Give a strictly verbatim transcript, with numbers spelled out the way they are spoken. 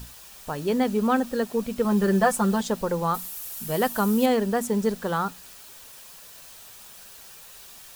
பையனை விமானத்துல கூட்டிட்டு வந்திருந்தா சந்தோஷப்படுவான். விலை கம்மியா இருந்தா செஞ்சிருக்கலாம்.